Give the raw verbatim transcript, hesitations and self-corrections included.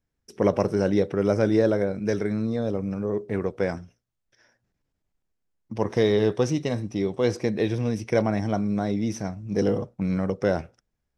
Es por la parte de salida, pero es la salida de la- del Reino Unido de la Unión Euro- Europea. Porque, pues sí, tiene sentido. Pues que ellos no ni siquiera manejan la misma divisa de la Unión Europea.